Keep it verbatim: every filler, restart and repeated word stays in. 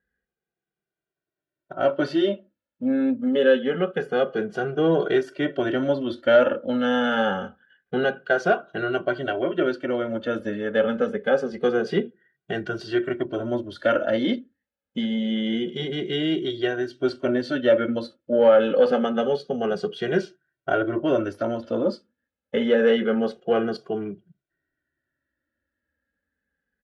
Ah, pues sí. Mm, mira, yo lo que estaba pensando es que podríamos buscar una, una casa en una página web. Ya ves que luego hay muchas de, de rentas de casas y cosas así. Entonces yo creo que podemos buscar ahí y, y, y, y y ya después con eso ya vemos cuál, o sea, mandamos como las opciones al grupo donde estamos todos y ya de ahí vemos cuál nos, con-